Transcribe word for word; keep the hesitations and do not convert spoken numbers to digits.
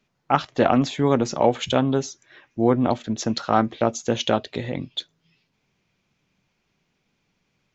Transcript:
Acht der Anführer des Aufstandes wurden auf dem zentralen Platz der Stadt gehängt.